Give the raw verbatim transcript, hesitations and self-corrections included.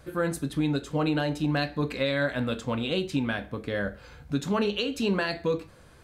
Difference between the twenty nineteen MacBook Air and the twenty eighteen MacBook Air. The twenty eighteen MacBook